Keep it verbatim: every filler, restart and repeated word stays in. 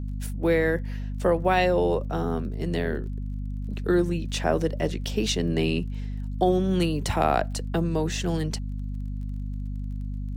where for a while um, in their early childhood education, they only taught emotional intelligence